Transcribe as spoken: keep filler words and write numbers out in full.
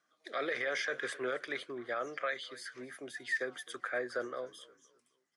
Alle Herrscher des nördlichen Yan-Reiches riefen sich selbst zu Kaisern aus.